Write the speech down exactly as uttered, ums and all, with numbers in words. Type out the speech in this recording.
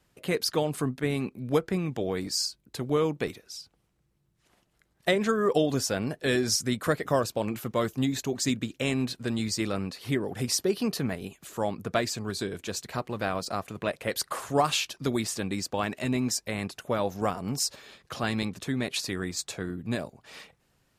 Cap's gone from being whipping boys to world beaters. Andrew Alderson is the cricket correspondent for both Newstalk Z B and the New Zealand Herald. He's speaking to me from the Basin Reserve just a couple of hours after the Black Caps crushed the West Indies by an innings and twelve runs, claiming the two-match series two nil.